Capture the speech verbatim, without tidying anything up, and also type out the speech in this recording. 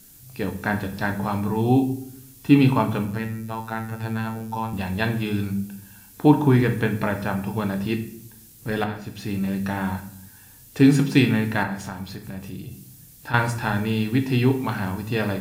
เกี่ยวกับการจัดการความรู้ที่มีความจำเป็นต่อการพัฒนาองค์กรอย่างยั่งยืนพูดคุยกันเป็นประจำทุกวันอาทิตย์เวลา สิบสี่นาฬิกา ถึง สิบสี่นาฬิกาสามสิบนาทีทางสถานีวิทยุมหาวิทยาลัย